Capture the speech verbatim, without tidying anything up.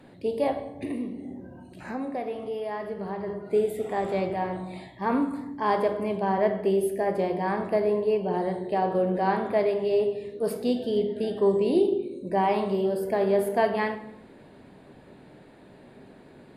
ठीक है। हम करेंगे आज भारत देश का जयगान। हम आज अपने भारत देश का जयगान करेंगे, भारत का गुणगान करेंगे, उसकी कीर्ति को भी गाएंगे, उसका यश का ज्ञान